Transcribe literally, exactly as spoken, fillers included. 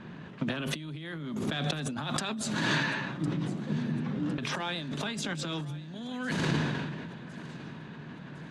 We've had a few here who are baptized in hot tubs. To try and place ourselves more